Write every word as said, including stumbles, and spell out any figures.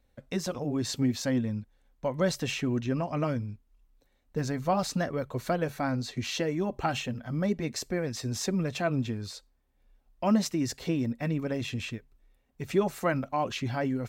isn't always smooth sailing, but rest assured you're not alone. There's a vast network of fellow fans who share your passion and may be experiencing similar challenges. Honesty is key in any relationship. If your friend asks you how you are